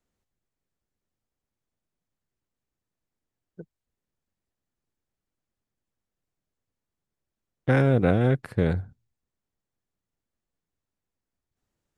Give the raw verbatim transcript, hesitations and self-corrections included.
Caraca.